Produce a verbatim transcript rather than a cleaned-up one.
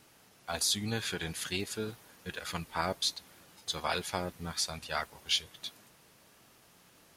Als Sühne für den Frevel wird er vom Papst zur Wallfahrt nach Santiago geschickt.